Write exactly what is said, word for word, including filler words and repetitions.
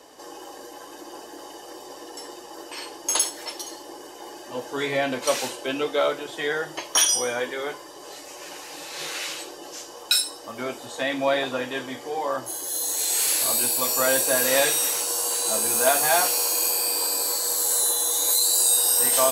I'll freehand a couple spindle gouges here, the way I do it. I'll do it the same way as I did before. I'll just look right at that edge. I'll do that half. Take off